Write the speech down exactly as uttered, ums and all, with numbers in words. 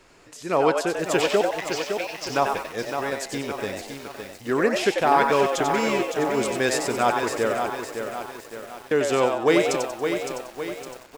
You know, it's a it's a show. It's a show. It's nothing in the grand scheme of things. You're in Chicago. To me, it was missed to not put Derek. There's a way to wait.